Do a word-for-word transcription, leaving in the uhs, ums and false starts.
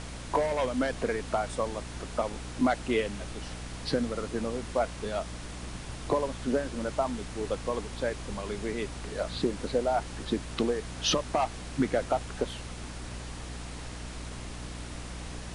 kolme metriä taisi olla tota, mäkiennätys. Sen verran siinä on hyppätty ja kolmaskymmenesensimmäinen tammikuuta kolmekymmentäseitsemän oli vihitty ja siitä se lähti. Sitten tuli sota, mikä katkaisi